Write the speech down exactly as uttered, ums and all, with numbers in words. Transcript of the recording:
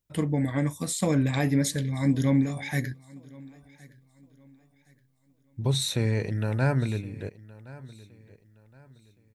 تربة معينة خاصة ولا عادي مثلا لو عندي رملة أو حاجة؟ بص، ان نعمل ال...